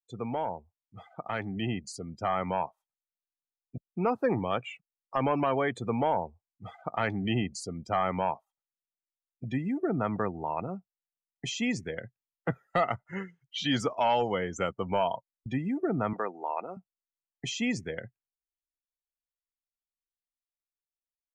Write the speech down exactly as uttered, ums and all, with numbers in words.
to the mall. I need some time off. Nothing much. I'm on my way to the mall. I need some time off. Do you remember Lana? She's there. She's always at the mall. Do you remember Lana? She's there.